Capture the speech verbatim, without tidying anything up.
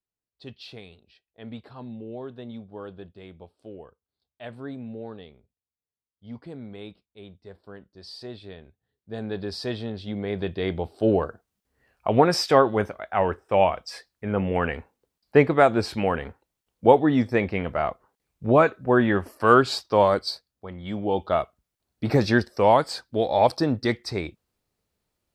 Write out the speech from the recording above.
to change and become more than you were the day before. Every morning, you can make a different decision than the decisions you made the day before. I want to start with our thoughts in the morning. Think about this morning. What were you thinking about? What were your first thoughts when you woke up? Because your thoughts will often dictate